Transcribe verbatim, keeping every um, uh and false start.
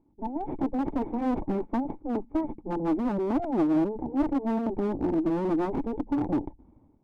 The list of necessaries are first from the first one review and manual one that will be available in the University Department.